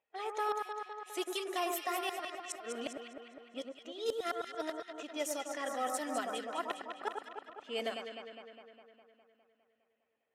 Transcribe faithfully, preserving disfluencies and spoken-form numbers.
सिक्किमका स्थानीय यति आतिथ्य सत्कार गर्छन् भन्ने पटक थिएन।